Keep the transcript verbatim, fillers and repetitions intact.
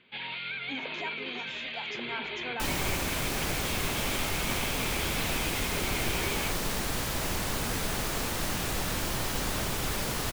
Il capo sfida un altro lato.